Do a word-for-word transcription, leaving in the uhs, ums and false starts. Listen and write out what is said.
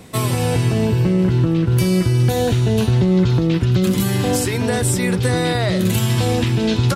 Sin decirte